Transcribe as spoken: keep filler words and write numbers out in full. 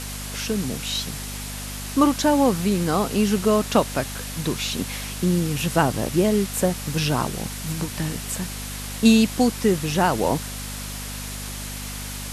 przymusi. Mruczało wino, iż go czopek dusi i żwawe wielce wrzało w butelce. I puty wrzało,